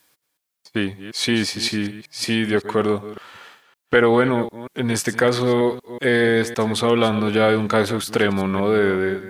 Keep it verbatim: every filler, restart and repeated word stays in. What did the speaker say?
Sí, sí, sí, sí, sí, de acuerdo. Pero bueno, en este caso eh, estamos hablando ya de un caso extremo, ¿no? De, de,